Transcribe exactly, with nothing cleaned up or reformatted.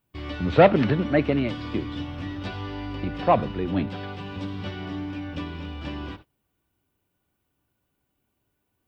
The serpent didn't make any excuse. He probably winked.